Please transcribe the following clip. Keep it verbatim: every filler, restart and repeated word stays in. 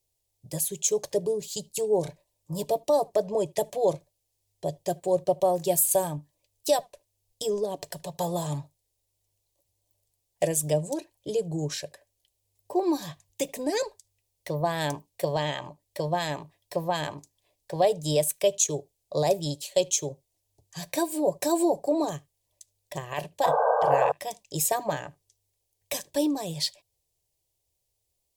Да сучок-то был хитер, не попал под мой топор. Под топор попал я сам, тяп, и лапка пополам. Разговор лягушек. Кума, ты к нам? К вам, к вам, к вам, к вам. К воде скачу, ловить хочу. А кого, кого, кума? Карпа, рака и сама. Как поймаешь?